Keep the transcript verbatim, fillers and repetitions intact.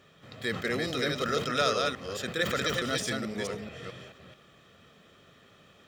Te pregunto también por el otro lado, hace tres partidos que no hacen un gol.